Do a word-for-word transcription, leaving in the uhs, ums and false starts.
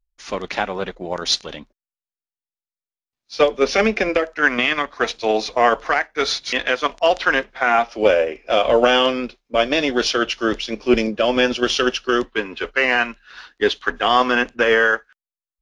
photocatalytic water splitting. So the semiconductor nanocrystals are practiced as an alternate pathway uh, around by many research groups, including Domen's research group in Japan is predominant there.